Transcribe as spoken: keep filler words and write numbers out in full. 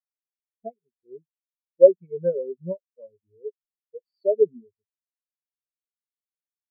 Technically, breaking a mirror is not five years, but seven years.